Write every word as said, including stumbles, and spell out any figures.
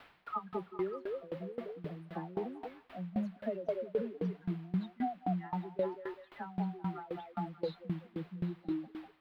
Conquer fears, phobias, anxiety, and his creativity is unlimited and navigates challenging life transitions with new things.